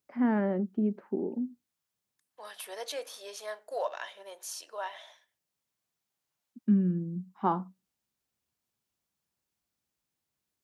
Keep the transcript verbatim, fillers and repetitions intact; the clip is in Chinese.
看地图。我觉得这题先过吧，有点奇怪。嗯，好。